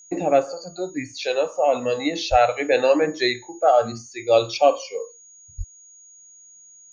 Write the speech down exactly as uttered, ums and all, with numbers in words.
توسط دو زیستشناس آلمانی شرقی به نام جیکوب و آلیس سیگال چاپ شد.